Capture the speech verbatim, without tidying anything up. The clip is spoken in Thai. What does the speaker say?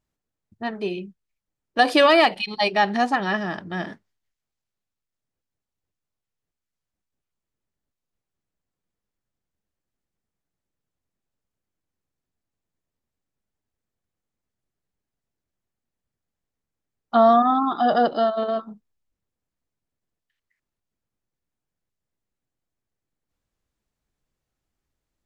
นั่นดีแล้วคิดว่าอยากกินอะไรกันถ้าสั่งอาหารน่ะอ๋อเออเออเออ